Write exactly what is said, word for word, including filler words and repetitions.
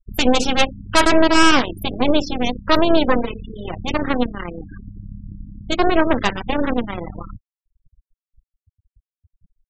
สิ่งมีชีวิตก็เล่นไม่ได้สิ่งไม่มีชีวิตก็ไม่มีบนเวทีอ่ะพี่ต้องทำยังไงพี่ก็ไม่รู้เหมือนกันนะพี่ต้องทำยังไงแล้วอ่ะ